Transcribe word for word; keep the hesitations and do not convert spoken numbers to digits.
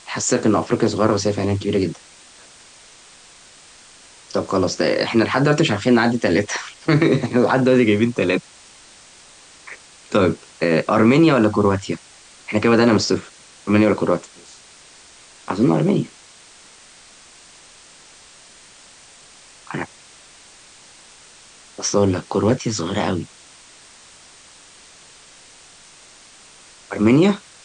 حاسسك ان افريقيا صغيره بس هي فعلا كبيره جدا. طب خلاص، ده احنا لحد دلوقتي مش عارفين نعدي ثلاثه. احنا لحد دلوقتي جايبين ثلاثه. طيب، آه، ارمينيا ولا كرواتيا؟ احنا كده بدأنا من الصفر. ارمينيا ولا كرواتيا؟ اظن ارمينيا. انا بس اقول لك كرواتيا صغيره قوي. ارمينيا.